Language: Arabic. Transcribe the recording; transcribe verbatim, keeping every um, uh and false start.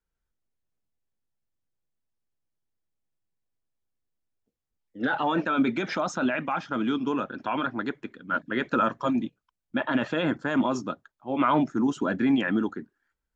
لا، هو انت ما بتجيبش اصلا لعيب ب عشرة مليون دولار، انت عمرك ما جبت ما ما جبت الارقام دي. ما انا فاهم فاهم قصدك، هو معاهم فلوس وقادرين يعملوا كده.